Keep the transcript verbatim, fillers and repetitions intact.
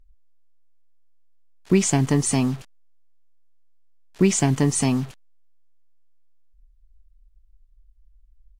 Resentencing. Resentencing.